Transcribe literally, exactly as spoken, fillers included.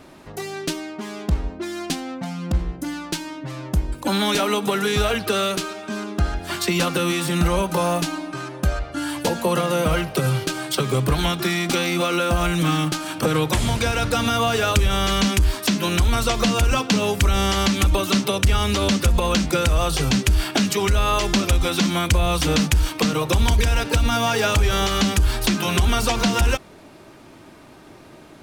¿Cómo diablos por olvidarte? Si ya te vi sin ropa, poco hora de arte. Sé que prometí que iba a alejarme, pero ¿cómo quieres que me vaya bien? Si tú no me sacas de los close friends. Me paso toqueándote pa' ver qué haces. Enchulado puede que se me pase, pero ¿cómo quieres que me vaya bien? Si tú no me sacas de los